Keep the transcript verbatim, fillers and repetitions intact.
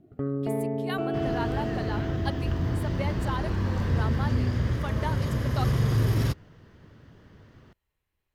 ਕਿ ਸਿੱਖਿਆ ਮੰਤਰਾਲਾ ਕਲਾ ਅਤੇ ਸਭਿਆਚਾਰਕ ਪ੍ਰੋਗਰਾਮਾਂ ਲਈ ਫੰਡਾਂ ਵਿੱਚ ਕਟੌਤੀ